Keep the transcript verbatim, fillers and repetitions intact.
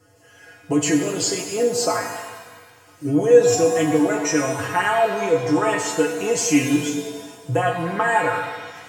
But you're going to see insight, wisdom, and direction on how we address the issues that matter.